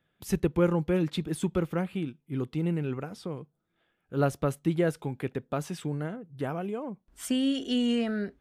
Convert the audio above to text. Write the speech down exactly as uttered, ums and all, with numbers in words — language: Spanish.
se te puede romper el chip, es súper frágil y lo tienen en el brazo. Las pastillas con que te pases una, ya valió. Sí, y